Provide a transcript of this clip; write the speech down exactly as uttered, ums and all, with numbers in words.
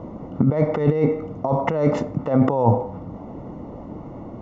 Backpedic, Optrex, Tempo.